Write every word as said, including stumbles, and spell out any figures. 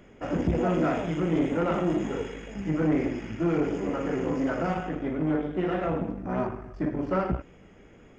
qui est venu de la route, qui venait de ce qu'on appelle le combinatoire, qui est venu habiter la Garonne. Ah. C'est pour ça